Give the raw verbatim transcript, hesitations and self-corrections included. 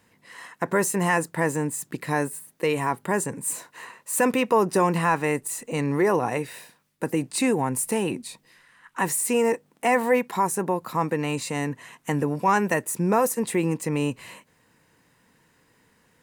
A person has presence because they have presence. Some people don't have it in real life, but they do on stage. I've seen it every possible combination, and the one that's most intriguing to me